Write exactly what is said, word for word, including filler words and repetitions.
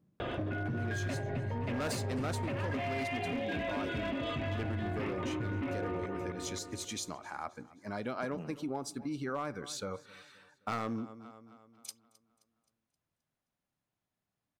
I mean, it's just, unless unless we pull the Blaise Matuidi and buy him Liberty Village and get away with it, it's just it's just not happening. And I don't I don't think he wants to be here either. So, um,